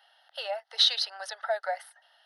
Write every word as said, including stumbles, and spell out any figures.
Here, the shooting was in progress.